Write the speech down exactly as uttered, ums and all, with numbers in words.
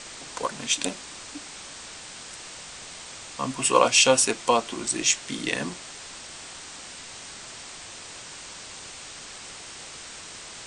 pornește. Am pus-o la șase patruzeci P M.